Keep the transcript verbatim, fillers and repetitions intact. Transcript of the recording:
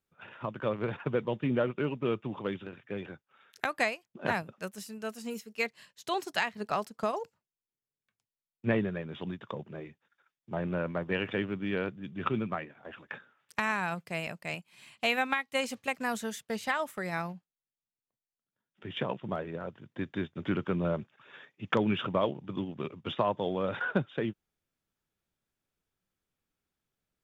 had ik al werd wel tienduizend euro toegewezen gekregen. Oké, okay. nou, dat is, dat is niet verkeerd. Stond het eigenlijk al te koop? Nee, nee, nee, dat stond niet te koop, nee. Mijn, uh, mijn werkgever, die, uh, die, die gunde het mij eigenlijk. Ah, oké, okay, oké. Okay. Hey, wat maakt deze plek nou zo speciaal voor jou? Speciaal voor mij, ja. Dit, dit is natuurlijk een uh, iconisch gebouw. Ik bedoel, het bestaat al uh, zeven